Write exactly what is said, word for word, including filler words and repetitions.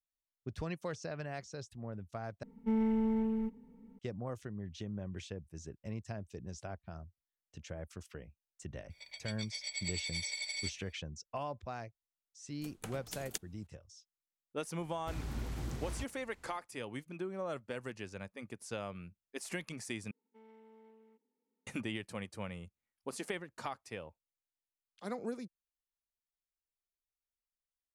With twenty-four seven access to more than five thousand. Get more from your gym membership. Visit anytime fitness dot com to try it for free today. Terms, conditions, restrictions all apply. See website for details. Let's move on. What's your favorite cocktail? We've been doing a lot of beverages, and I think it's um it's drinking season in the year twenty twenty. What's your favorite cocktail? I don't really